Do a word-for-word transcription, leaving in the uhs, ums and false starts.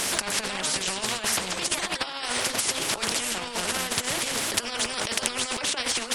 Станция номер тяжелого с ними. Это нужно, это нужна большая сила.